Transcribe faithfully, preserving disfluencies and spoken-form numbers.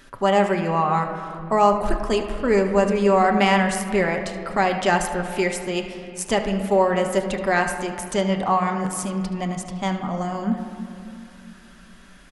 "Whatever you are, or I'll quickly prove whether you are man or spirit," cried Jasper fiercely, stepping forward as if to grasp the extended arm that seemed to menace him alone.